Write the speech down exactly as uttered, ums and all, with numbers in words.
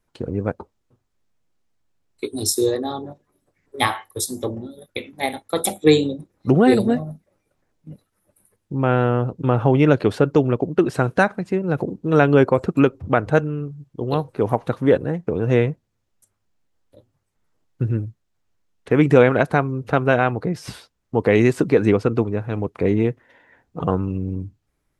kiểu như vậy. Kiểu ngày xưa nó, nó nhạc của Sơn Tùng nó kiểu nghe nó có chất riêng luôn. Đúng đấy, Kiểu đúng đấy. nó mà mà hầu như là kiểu Sơn Tùng là cũng tự sáng tác đấy chứ, là cũng là người có thực lực bản thân đúng không, kiểu học nhạc viện đấy kiểu như thế. Thế bình thường em đã tham tham gia một cái s- một cái sự kiện gì của Sơn Tùng chưa, hay một cái um,